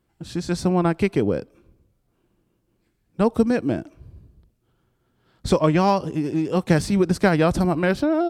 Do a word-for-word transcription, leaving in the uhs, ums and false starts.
She's just someone I kick it with. No commitment. So are y'all, okay, I see with this guy, y'all talking about marriage? Uh,